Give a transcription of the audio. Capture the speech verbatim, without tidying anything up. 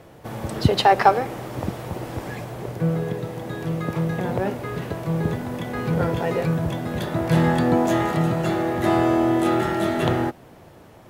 Should we try a cover? Remember it? I don't know if I do.